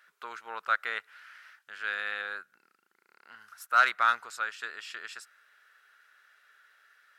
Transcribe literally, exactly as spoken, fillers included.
To už bolo také, že starý pánko sa ešte, ešte, ešte